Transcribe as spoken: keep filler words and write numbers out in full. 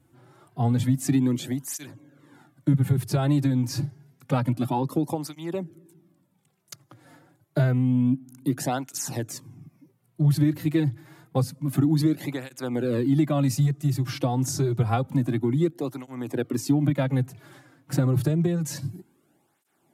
Alle Schweizerinnen und Schweizer über fünfzehn konsumieren gelegentlich Alkohol. konsumieren. Ähm, ihr seht, es hat Auswirkungen, was für Auswirkungen hat, wenn man äh, illegalisierte Substanzen überhaupt nicht reguliert oder nur mit Repression begegnet. Das sehen wir auf dem Bild.